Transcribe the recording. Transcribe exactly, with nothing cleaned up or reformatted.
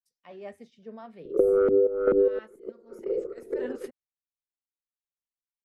Aí assisti de uma vez. Ah, você não consegue, ficou esperando